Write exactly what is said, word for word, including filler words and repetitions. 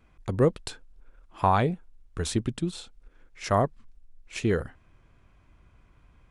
abrupt, high, precipitous, sharp, sheer.